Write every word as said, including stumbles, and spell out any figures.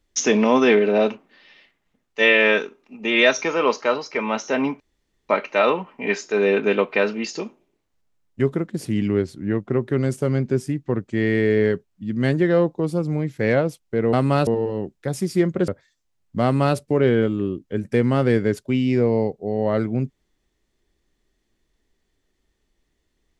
Este, no, de verdad. ¿Te dirías que es de los casos que más te han impactado, este, de, de lo que has visto? Yo creo que sí, Luis. Yo creo que honestamente sí, porque me han llegado cosas muy feas, pero va más, o casi siempre va más por el, el tema de descuido o algún